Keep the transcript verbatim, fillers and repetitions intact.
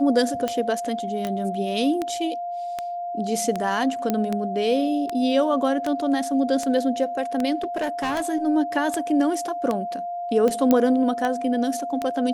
mudança que eu achei bastante de, de ambiente, de cidade, quando me mudei, e eu agora então tô nessa mudança mesmo de apartamento para casa, numa casa que não está pronta. E eu estou morando numa casa que ainda não está completamente